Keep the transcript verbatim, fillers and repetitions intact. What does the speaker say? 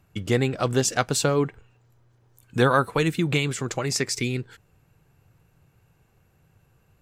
beginning of this episode, there are quite a few games from twenty sixteen